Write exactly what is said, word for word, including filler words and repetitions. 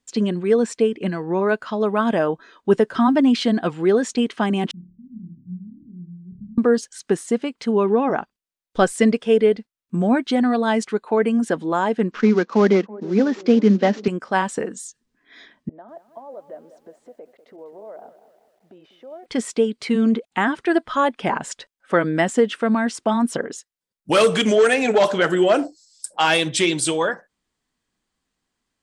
investing in real estate in Aurora, Colorado, with a combination of real estate financial numbers specific to Aurora, plus syndicated, more generalized recordings of live and pre-recorded real estate investing classes. Not all of them specific to Aurora. Be sure to stay tuned after the podcast for a message from our sponsors. Well, good morning and welcome, everyone. I am James Orr.